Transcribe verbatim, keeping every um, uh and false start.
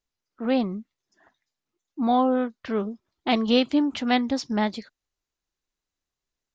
Rin Moldrew and gave him tremendous magic.